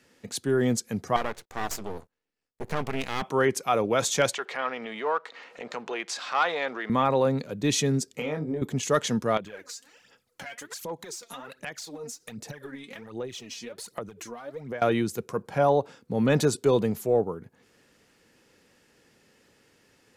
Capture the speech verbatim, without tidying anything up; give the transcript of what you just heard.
experience, and product possible. The company operates out of Westchester County, New York, and completes high-end remodeling, additions, and new construction projects. Patrick's focus on excellence, integrity, and relationships are the driving values that propel Momentous Building forward.